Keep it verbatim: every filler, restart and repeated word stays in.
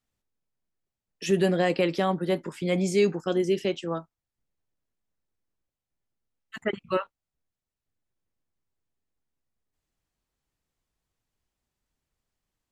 je le donnerais à quelqu'un peut-être pour finaliser ou pour faire des effets, tu vois. Ah, t'as dit quoi?